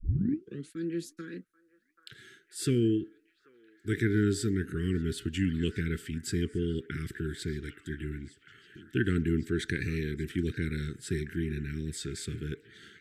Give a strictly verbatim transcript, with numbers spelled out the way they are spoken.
off on your side. So, like it is an agronomist, would you look at a feed sample after, say, like they're doing, they're done doing first cut hay, and if you look at a, say, a green analysis of it,